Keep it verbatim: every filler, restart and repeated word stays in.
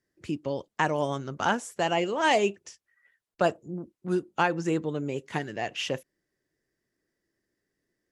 people at all on the bus that I liked, but w- I was able to make kind of that shift.